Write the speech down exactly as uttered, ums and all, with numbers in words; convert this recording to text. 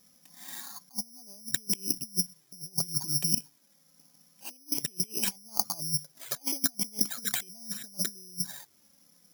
og hun har lavet en teori i uromykologi. Hendes teori handler om stressinkontinens hos kvinder, som er blevet